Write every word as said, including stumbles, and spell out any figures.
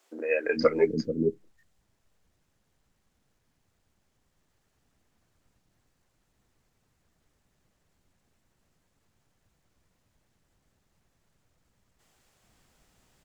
اللي هي الانترنت.